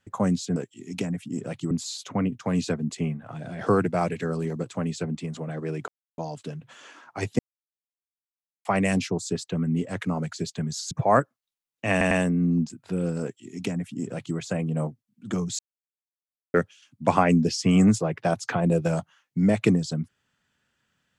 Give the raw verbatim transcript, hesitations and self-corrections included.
Bitcoin's, again, if you like, you in twenty, twenty seventeen, I, I heard about it earlier, but twenty seventeen is when I really got involved. And I think the financial system and the economic system is part. And the, again, if you, like you were saying, you know, goes behind the scenes, like that's kind of the mechanism